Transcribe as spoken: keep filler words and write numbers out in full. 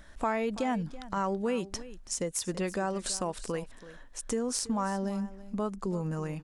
"Fire again, I'll wait," said Svidrigaïlov softly, still smiling, but gloomily.